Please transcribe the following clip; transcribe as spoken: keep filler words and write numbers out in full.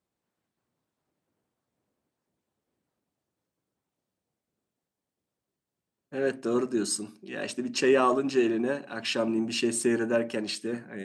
Evet, doğru diyorsun. Ya, işte, bir çayı alınca eline, akşamleyin bir şey seyrederken, işte,